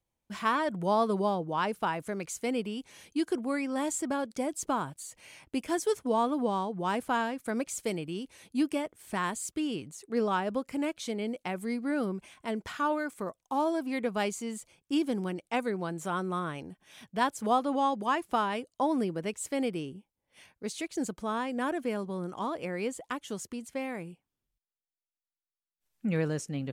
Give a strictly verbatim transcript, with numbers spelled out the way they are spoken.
had wall-to-wall Wi-Fi from Xfinity, you could worry less about dead spots. Because with wall-to-wall Wi-Fi from Xfinity, you get fast speeds, reliable connection in every room, and power for all of your devices, even when everyone's online. That's wall-to-wall Wi-Fi only with Xfinity. Restrictions apply, not available in all areas. Actual speeds vary. You're listening to